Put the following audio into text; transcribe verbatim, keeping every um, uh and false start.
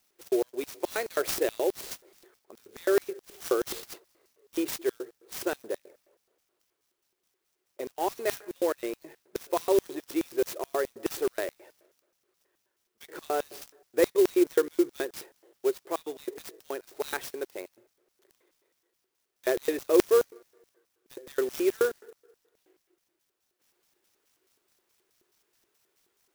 For we find ourselves on the very first Easter Sunday. And on that morning, the followers of Jesus are in disarray because they believe their movement was probably at this point a flash in the pan. That it is over, that their leader